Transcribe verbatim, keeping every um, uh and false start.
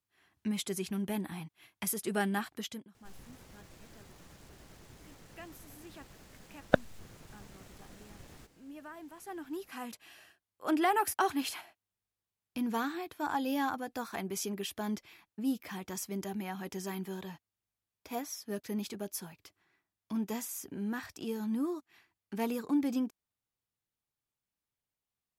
mischte sich nun Ben ein. »Es ist über Nacht bestimmt noch mal fünf Grad kälter.« »Ganz sicher, Captain«, antwortete Alea. »Mir war im Wasser noch nie kalt. Und Lennox auch nicht.« In Wahrheit war Alea aber doch ein bisschen gespannt, wie kalt das Wintermeer heute sein würde. Tess wirkte nicht überzeugt. »Und das macht ihr nur, weil ihr unbedingt